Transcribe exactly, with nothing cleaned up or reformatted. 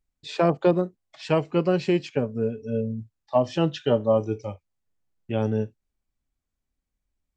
Şapkadan şapkadan şey çıkardı. E, tavşan çıkardı adeta. Yani